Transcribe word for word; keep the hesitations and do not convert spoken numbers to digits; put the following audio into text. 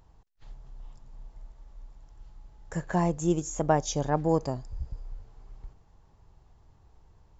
какая девять собачья работа